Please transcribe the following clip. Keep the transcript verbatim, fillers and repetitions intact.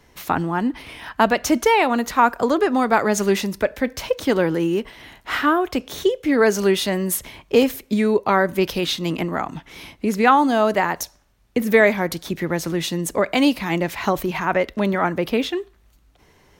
fun one. Uh, but today I want to talk a little bit more about resolutions, but particularly how to keep your resolutions if you are vacationing in Rome. Because we all know that it's very hard to keep your resolutions or any kind of healthy habit when you're on vacation.